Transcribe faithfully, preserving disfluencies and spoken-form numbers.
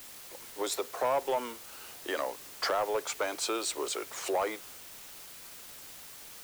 Was the problem, you know, travel expenses? Was it flight?